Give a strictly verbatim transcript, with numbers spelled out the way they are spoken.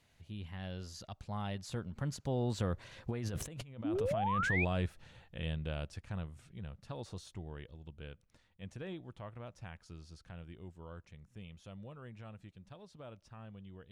He has applied certain principles or ways of thinking about the financial life, and uh, to kind of, you know, tell us a story a little bit. And today we're talking about taxes as kind of the overarching theme. So I'm wondering, John, if you can tell us about a time when you were